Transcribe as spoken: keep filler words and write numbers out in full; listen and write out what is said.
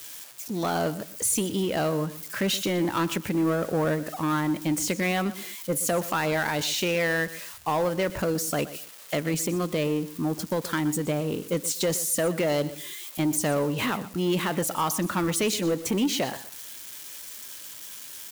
love C E O Christian Entrepreneur Org on Instagram. It's so fire. I share all of their posts like every single day, multiple times a day. It's just so good. And so, yeah, we had this awesome conversation with Tanisha.